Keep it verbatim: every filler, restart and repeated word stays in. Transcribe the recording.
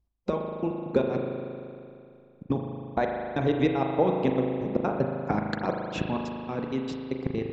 Então, o lugar no pai a reviravolta que na verdade acaba de uma parede secreta.